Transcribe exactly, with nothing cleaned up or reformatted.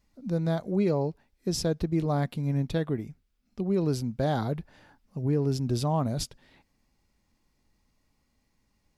then that wheel is said to be lacking in integrity. The wheel isn't bad. The wheel isn't dishonest.